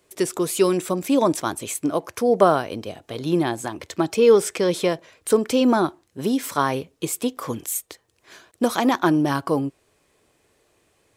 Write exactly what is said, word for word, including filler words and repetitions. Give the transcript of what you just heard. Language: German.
Diskussion vom vierundzwanzigsten Oktober in der Berliner Sankt Matthäuskirche zum Thema »Wie frei ist die Kunst?« Noch eine Anmerkung.